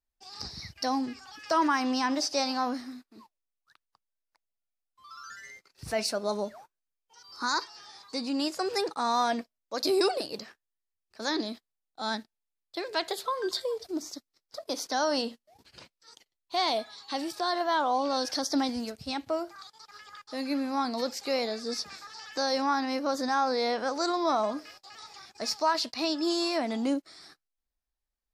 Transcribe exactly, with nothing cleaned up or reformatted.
Don't don't mind me. I'm just standing over. Vegetable level. Huh? Did you need something? On what do you need? Cause I need on. Turn back to home and tell you some tell me a story. Hey, have you thought about all those customizing your camper? Don't get me wrong, it looks great. As this, though you want to be personality a little more. A splash of paint here and a new